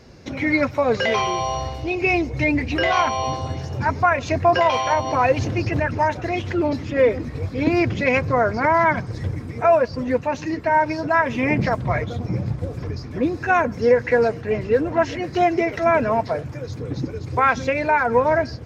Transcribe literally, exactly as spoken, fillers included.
Eu queria fazer. Ninguém entende de lá. Rapaz, você para voltar para aí, você tem que dar quase três quilômetros pra você ir, pra você retornar. Oh, isso podia facilitar a vida da gente, rapaz. Brincadeira aquela trem. Eu não gosto de entender aquilo lá não, rapaz. Passei lá agora.